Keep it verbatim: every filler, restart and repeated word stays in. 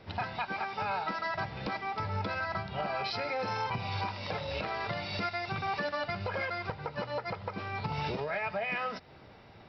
uh, sing it. Grab hands.